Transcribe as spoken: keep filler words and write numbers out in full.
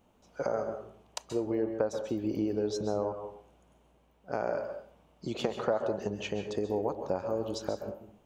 uh, the weird best PvE, there's no, uh, you can't craft an enchant table. What the hell just happened?